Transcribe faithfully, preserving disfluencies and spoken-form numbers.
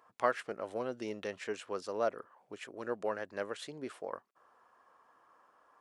parchment of one of the indentures was a letter, which Winterbourne had never seen before.